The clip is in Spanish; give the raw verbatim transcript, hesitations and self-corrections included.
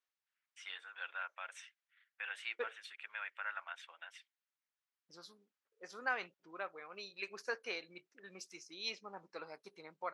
Sí, eso es verdad, parce. Pero sí, Pero parce, soy que me voy para el Amazonas. eso es un, eso es una aventura, weón. Y le gusta que el, el misticismo, la mitología que tienen por